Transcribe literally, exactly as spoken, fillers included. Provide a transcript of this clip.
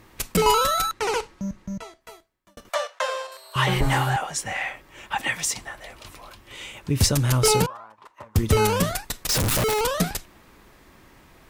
I didn't know that was there. I've never seen that there before. We've somehow survived every time so far.